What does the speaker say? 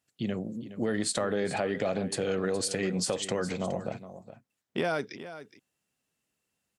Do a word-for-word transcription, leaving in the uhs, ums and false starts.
you know, where you started, how you got into real estate and self-storage and all of that. Yeah. Yeah.